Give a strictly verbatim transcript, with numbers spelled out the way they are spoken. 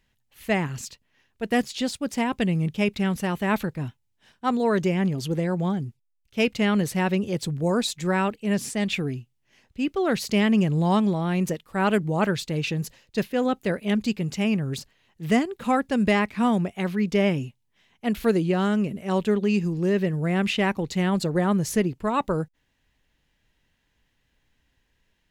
Fast. But that's just what's happening in Cape Town, South Africa. I'm Laura Daniels with Air One. Cape Town is having its worst drought in a century. People are standing in long lines at crowded water stations to fill up their empty containers, then cart them back home every day. And for the young and elderly who live in ramshackle towns around the city proper,